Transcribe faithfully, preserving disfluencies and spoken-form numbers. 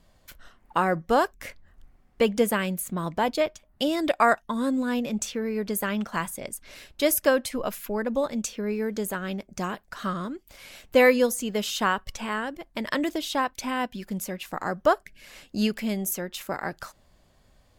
Our book, Big Design, Small Budget, and our online interior design classes. Just go to affordable interior design dot com. There you'll see the shop tab, and under the shop tab, you can search for our book. You can search for our